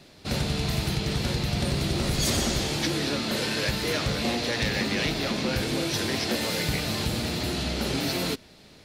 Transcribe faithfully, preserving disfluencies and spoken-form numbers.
Tous les hommes de la Terre montaient à l'Amérique et enfin, moi, je savais que je serais dans la guerre.